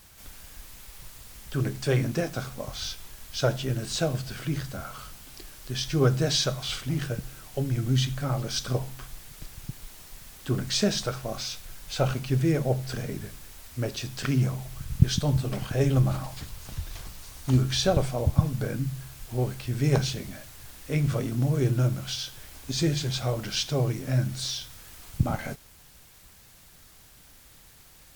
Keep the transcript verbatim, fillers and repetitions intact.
Toen ik tweeëndertig was, zat je in hetzelfde vliegtuig. De stewardessen als vliegen om je muzikale stroop. Toen ik zestig was, zag ik je weer optreden met je trio. Je stond er nog helemaal. Nu ik zelf al oud ben, hoor ik je weer zingen. Een van je mooie nummers. This is how the story ends. Maar het